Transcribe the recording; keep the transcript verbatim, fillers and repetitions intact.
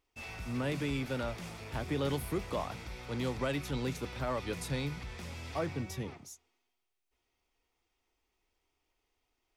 Maybe even a happy little fruit guy when you're ready to unleash the power of your team. Open Teams.